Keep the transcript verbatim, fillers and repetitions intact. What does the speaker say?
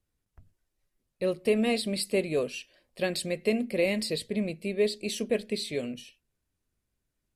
El tema és misteriós, transmetent creences primitives i supersticions.